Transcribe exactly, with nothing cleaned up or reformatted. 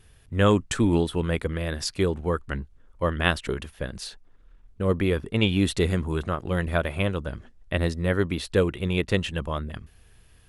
No tools will make a man a skilled workman or master of defense, nor be of any use to him who has not learned how to handle them and has never bestowed any attention upon them.